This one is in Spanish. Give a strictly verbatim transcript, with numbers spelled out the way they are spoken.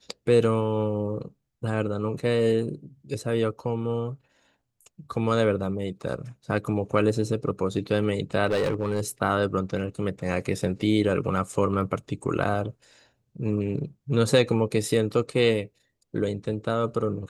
pero la verdad nunca he, he sabido cómo, cómo de verdad meditar. O sea, como cuál es ese propósito de meditar. ¿Hay algún estado de pronto en el que me tenga que sentir, alguna forma en particular? Mm, no sé, como que siento que lo he intentado, pero nunca